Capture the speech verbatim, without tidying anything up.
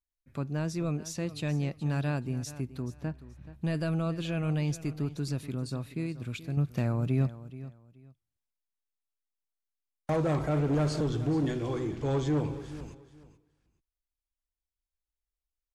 pod nazivom Sećanje na rad instituta, nedavno održano na Institutu za filozofiju i društvenu teoriju. Da vam kažem, ja sam zbunjen ovim pozivom.